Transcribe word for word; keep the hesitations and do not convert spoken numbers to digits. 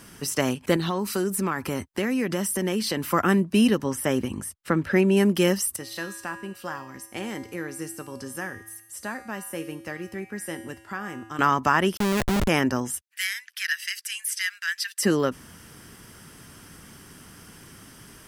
Day than Whole Foods Market. They're your destination for unbeatable savings. From premium gifts to show-stopping flowers and irresistible desserts. Start by saving thirty-three percent with Prime on all body care and candles. Then get a fifteen-stem bunch of tulips.